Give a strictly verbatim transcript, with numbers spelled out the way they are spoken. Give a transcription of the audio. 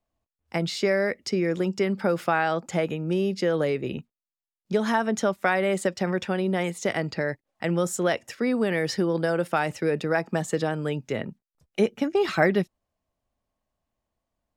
and share to your LinkedIn profile tagging me, Jill Levy. You'll have until Friday, September twenty-ninth to enter, and we'll select three winners who will notify through a direct message on LinkedIn. It can be hard to